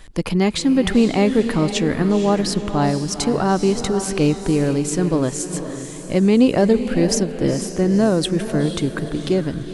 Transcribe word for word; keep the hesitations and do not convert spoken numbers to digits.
The connection between agriculture and the water supply was too obvious to escape the early symbolists, and many other proofs of this than those referred to could be given.